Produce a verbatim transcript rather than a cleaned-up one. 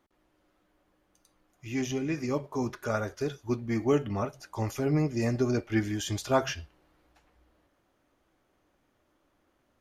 Usually the opcode character would be word-marked, confirming the end of the previous instruction.